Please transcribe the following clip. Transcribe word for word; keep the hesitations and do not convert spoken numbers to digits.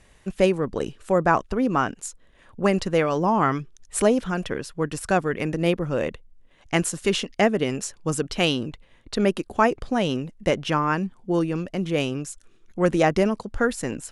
favorably for about three months, when to their alarm, slave hunters were discovered in the neighborhood, and sufficient evidence was obtained to make it quite plain that John, William, and James were the identical persons